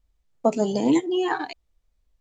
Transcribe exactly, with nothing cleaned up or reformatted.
بفضل الله يعني.